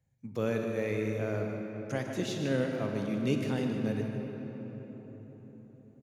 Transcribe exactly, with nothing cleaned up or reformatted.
but a uh, practitioner of a unique kind of meditation.